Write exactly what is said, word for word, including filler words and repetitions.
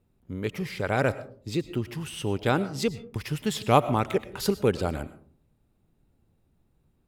مےٚ چھ شرارت ز تہۍ چھو سوچان ز بہٕ چھس نہٕ سٹاک مارکیٹ اصل پٲٹھۍ زانان۔